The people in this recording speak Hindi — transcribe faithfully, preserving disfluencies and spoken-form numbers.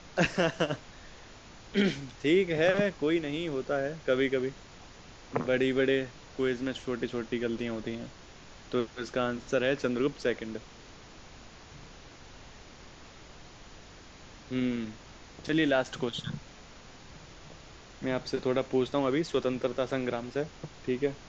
ठीक है, कोई नहीं, होता है कभी कभी। बड़ी बड़े क्विज में छोटी छोटी गलतियां होती हैं। तो इसका आंसर है चंद्रगुप्त सेकंड। हम्म चलिए लास्ट क्वेश्चन मैं आपसे थोड़ा पूछता हूँ अभी स्वतंत्रता संग्राम से, ठीक है।